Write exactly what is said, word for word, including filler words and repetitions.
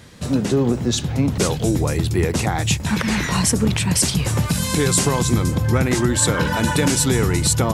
To do with this paint, there'll always be a catch. How can I possibly trust you? Pierce Brosnan, Rene Russo, and Denis Leary star.